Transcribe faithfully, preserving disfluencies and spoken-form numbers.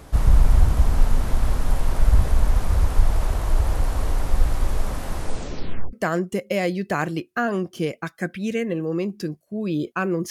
È aiutarli anche a capire nel momento in cui hanno un